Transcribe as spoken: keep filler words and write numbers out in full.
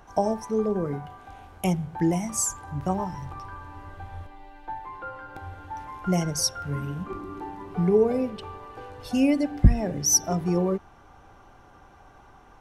of the Lord and bless God. Let us pray. Lord, hear the prayers of your